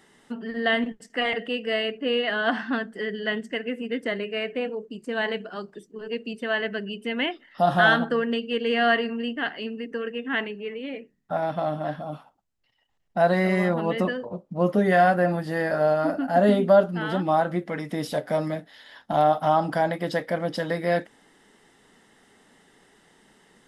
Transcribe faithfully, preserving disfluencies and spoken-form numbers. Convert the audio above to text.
Lunch करके गए थे, लंच करके सीधे चले गए थे वो पीछे वाले अ, स्कूल के पीछे वाले बगीचे में हाँ हाँ आम हाँ तोड़ने के लिए और इमली खा इमली तोड़ के खाने के लिए। हाँ हाँ हाँ हाँ। तो अरे वो हमने तो तो वो तो याद है मुझे। अ, अरे एक बार मुझे हाँ। मार भी पड़ी थी इस चक्कर में। अ, आम खाने के चक्कर में चले गए